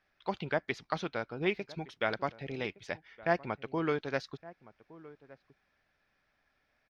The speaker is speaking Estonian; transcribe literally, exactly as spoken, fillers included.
Kohtingu äppi saab kasutada ka kõigeks muuks peale partneri leidmise, rääkimata kuulujuttudest, kus